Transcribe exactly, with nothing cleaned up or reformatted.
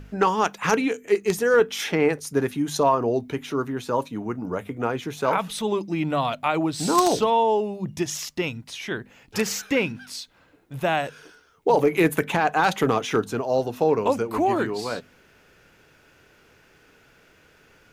not? How do you, is there a chance that if you saw an old picture of yourself, you wouldn't recognize yourself? Absolutely not. I was no. so distinct, sure, distinct that... Well, it's the cat astronaut shirts in all the photos of that would give you away.